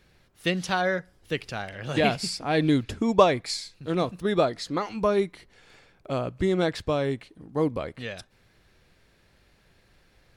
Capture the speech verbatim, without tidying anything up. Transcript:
Thin tire, thick tire. Like, yes, I knew two bikes. Or no, three bikes. Mountain bike, uh, B M X bike, road bike. Yeah.